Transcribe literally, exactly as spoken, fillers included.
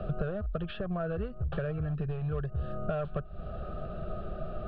ಪರೀಕ್ಷಾ ಮಾದರಿ ಕೆಳಗಿನಂತಿದೆ. ಇಲ್ಲಿ ನೋಡಿ